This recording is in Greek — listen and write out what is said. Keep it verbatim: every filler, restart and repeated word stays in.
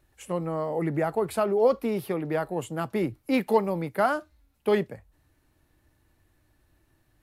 στον Ολυμπιακό. Εξάλλου, ό,τι είχε ο Ολυμπιακός να πει οικονομικά, το είπε.